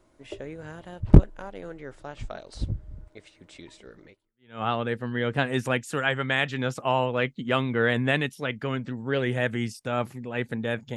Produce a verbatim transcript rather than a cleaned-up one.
to show you how to put audio into your flash files, if you choose to make. You know, Holiday from Rio kind of is like sort of, I've imagined us all like younger, and then it's like going through really heavy stuff, life and death.